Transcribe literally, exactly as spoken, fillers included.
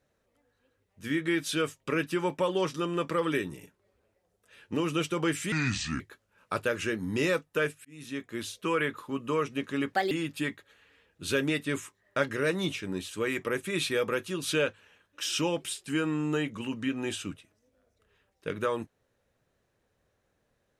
двигается в противоположном направлении. Нужно, чтобы физик, а также метафизик, историк, художник или политик, заметив ограниченность своей профессии, обратился к собственной глубинной сути. Тогда он